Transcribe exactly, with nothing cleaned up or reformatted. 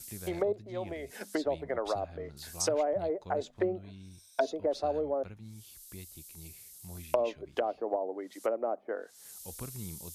he may heal me, but he's also going to rob me. So I, I, I think I think I probably want of Doctor Waluigi, but I'm not sure.